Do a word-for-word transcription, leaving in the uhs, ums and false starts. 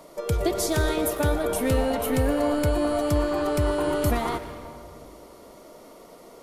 that shines from a true, true